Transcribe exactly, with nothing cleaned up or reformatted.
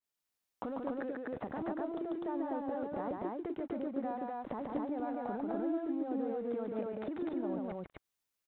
この曲、坂本龍一さんが歌う大ヒット曲ですが、最近ではこのニュースによる影響で気分が落ち